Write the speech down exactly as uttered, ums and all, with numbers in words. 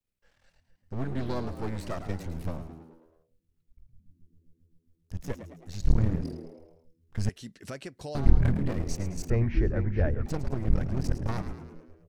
It wouldn't be long before you stopped answering the phone. That's it. It's just the way it is. Because I keep, if I kept calling you every day, saying the same shit every day, at some point you'd be like, listen, Bobby,